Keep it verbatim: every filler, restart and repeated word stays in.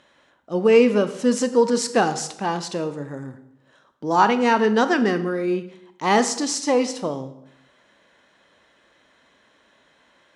A wave of physical disgust passed over her, blotting out another memory as distasteful.